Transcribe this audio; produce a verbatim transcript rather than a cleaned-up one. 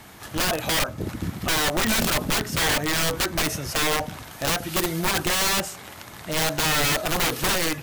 light at heart. Uh, we're using a brick saw here, a brick mason saw, and after getting more gas and uh, another blade,